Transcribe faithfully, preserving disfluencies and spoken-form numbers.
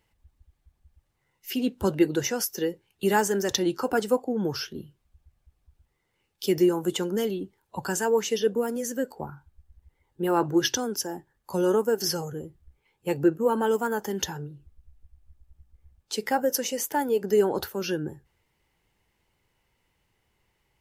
Filip podbiegł do siostry i razem zaczęli kopać wokół muszli. Kiedy ją wyciągnęli, okazało się, że była niezwykła. Miała błyszczące, kolorowe wzory, jakby była malowana tęczami. Ciekawe, co się stanie, gdy ją otworzymy.